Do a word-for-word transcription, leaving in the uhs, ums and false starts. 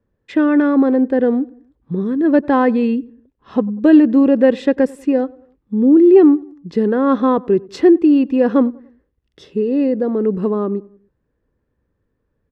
वर्षाणामनन्तरं मानवतायै हब्बल्-दूरदर्शकस्य मूल्यं जनाः पृच्छन्ति इति अहं खेदमनुभवामि।